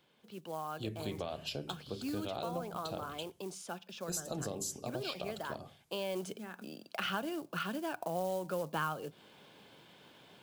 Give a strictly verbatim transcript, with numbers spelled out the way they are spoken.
Ihr Privatjet wird gerade noch geteilt, ist ansonsten aber startklar.